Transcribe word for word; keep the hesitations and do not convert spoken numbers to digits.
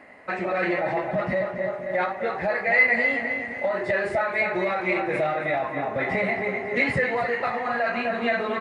बड़ा ये मोहब्बत है कि आप लोग घर गए नहीं और जलसा में दुआ के इंतजार में आप लोग बैठे हैं। दिल से दुआ देता हूँ अल्लाह दीन दुनिया दोनों